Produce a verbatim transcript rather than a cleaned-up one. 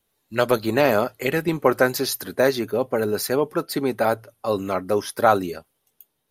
Nova Guinea era d'importància estratègica per la seva proximitat al nord d'Austràlia.